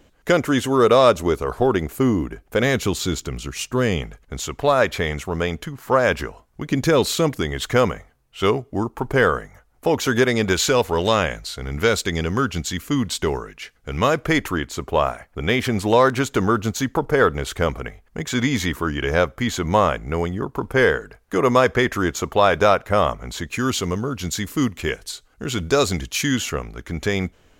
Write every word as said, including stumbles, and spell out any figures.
Countries we're at odds with are hoarding food, financial systems are strained, and supply chains remain too fragile. We can tell something is coming, so we're preparing. Folks are getting into self-reliance and investing in emergency food storage. And My Patriot Supply, the nation's largest emergency preparedness company, makes it easy for you to have peace of mind knowing you're prepared. Go to my patriot supply dot com and secure some emergency food kits. There's a dozen to choose from that contain